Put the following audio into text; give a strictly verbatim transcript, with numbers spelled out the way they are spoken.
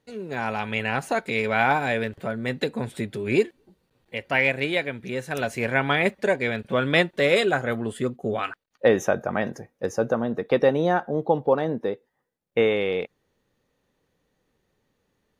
a la amenaza que va a eventualmente constituir esta guerrilla que empieza en la Sierra Maestra, que eventualmente es la Revolución Cubana. Exactamente, exactamente. Que tenía un componente eh,